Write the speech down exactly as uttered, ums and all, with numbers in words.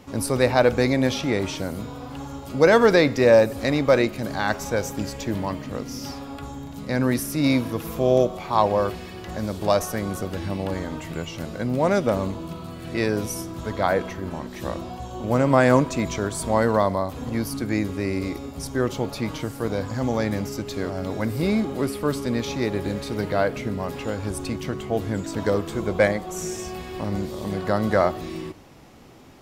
And so they had a big initiation. Whatever they did, anybody can access these two mantras and receive the full power and the blessings of the Himalayan tradition. And one of them is the Gayatri mantra. One of my own teachers, Swami Rama, used to be the spiritual teacher for the Himalayan Institute. Uh, when he was first initiated into the Gayatri mantra, his teacher told him to go to the banks on, on the Ganga